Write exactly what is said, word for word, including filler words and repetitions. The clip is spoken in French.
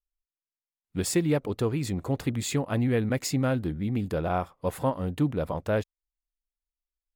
Le C E L I A P autorise une contribution annuelle maximale de huit mille dollars, offrant un double avantage.